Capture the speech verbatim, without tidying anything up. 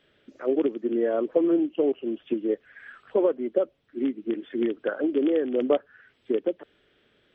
당고를 부들이야 소문 총숨 시제 소바디다 리디길 수비다 안되네 넘버 제다